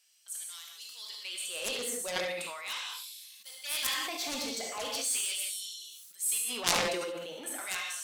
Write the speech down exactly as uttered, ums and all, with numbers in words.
We called it V C E, this is Where in Victoria. But then I think they changed it to A G C as the Sydney way of doing things around